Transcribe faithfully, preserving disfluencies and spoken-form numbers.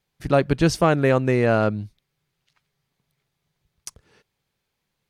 if you like. But just finally on the um,